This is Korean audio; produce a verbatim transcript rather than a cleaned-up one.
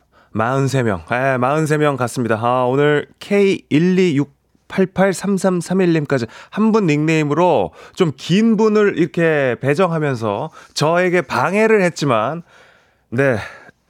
사십삼 명. 에, 사십삼 명 갔습니다. 아, 오늘 케이 일이육팔팔삼삼삼일님까지 한 분 닉네임으로 좀 긴 분을 이렇게 배정하면서 저에게 방해를 했지만, 네.